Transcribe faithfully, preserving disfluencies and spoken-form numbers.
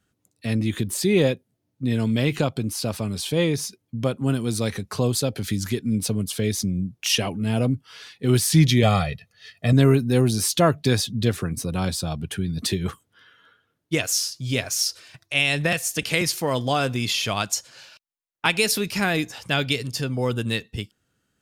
and you could see it, you know, makeup and stuff on his face. But when it was like a close up, if he's getting in someone's face and shouting at him, it was C G I'd. And there was, there was a stark dis- difference that I saw between the two. Yes. Yes. And that's the case for a lot of these shots. I guess we kind of now get into more of the nitpick